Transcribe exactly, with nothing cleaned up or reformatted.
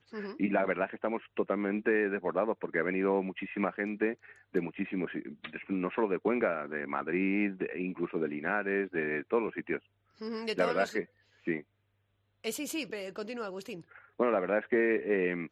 Uh-huh. Y la verdad es que estamos totalmente desbordados porque ha venido muchísima gente de muchísimos, no solo de Cuenca, de Madrid, de, incluso de Linares, de todos los sitios. Uh-huh, de la verdad los... es que sí. Eh, sí, sí, continúa, Agustín. Bueno, la verdad es que eh,